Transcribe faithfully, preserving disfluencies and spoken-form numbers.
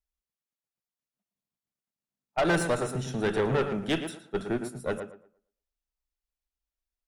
Alles, was es nicht schon seit Jahrhunderten gibt, wird höchstens als